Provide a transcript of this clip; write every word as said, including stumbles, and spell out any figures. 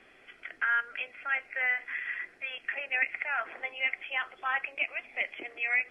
um, inside the the cleaner itself, and then you empty out the bag and get rid of it in your own